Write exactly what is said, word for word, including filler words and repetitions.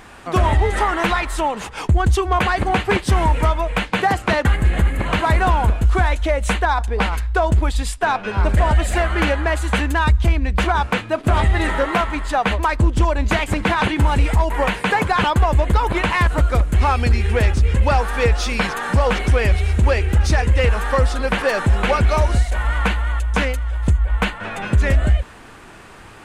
Dog, who's turning lights on? One, two, my mic gon' preach on, brother. That's that right on. Crackhead, stop it. Dope pushers, stop it. The father sent me a message and I came to drop it. The prophet is to love each other. Michael Jordan, Jackson, Cosby, Money, Oprah. They got a mother. Go get Africa. Hominy grits, welfare cheese, roast cribs. Wick, check data, first and the fifth. What goes? Ten, ten.